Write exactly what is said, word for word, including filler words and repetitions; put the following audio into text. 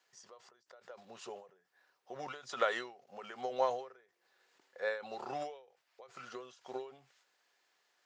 se ba Freistata mmuso hore ho bulwe tsela eo molemong wa hore eh moruo wa Phil Jones Kroon